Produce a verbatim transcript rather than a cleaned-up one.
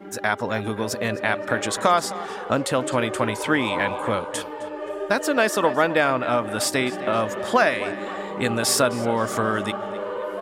Apple and Google's in-app purchase costs until twenty twenty-three, end quote. That's a nice little rundown of the state of play in this sudden war for the